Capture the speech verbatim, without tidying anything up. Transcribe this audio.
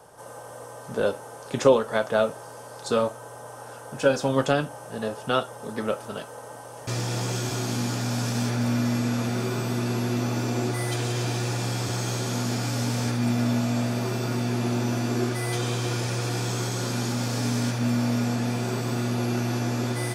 the controller crapped out. So we'll try this one more time, and if not, we'll give it up for the night.